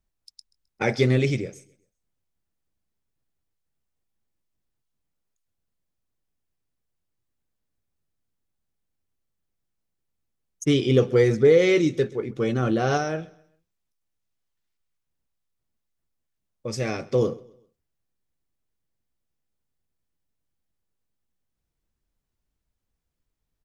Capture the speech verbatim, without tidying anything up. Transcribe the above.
¿A quién elegirías? Sí, y lo puedes ver y te pu- y pueden hablar, o sea, todo.